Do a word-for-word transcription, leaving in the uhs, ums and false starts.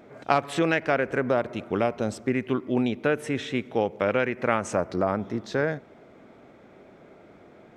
Acțiune care trebuie articulată în spiritul unității și cooperării transatlantice,